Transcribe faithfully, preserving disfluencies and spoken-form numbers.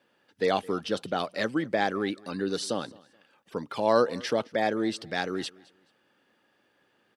They offer just about every battery under the sun, from car and truck batteries to batteries